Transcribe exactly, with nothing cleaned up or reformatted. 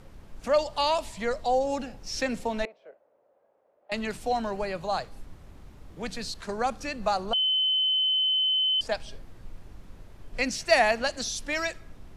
Throw off your old sinful nature and your former way of life, which is corrupted by deception. Instead, let the Spirit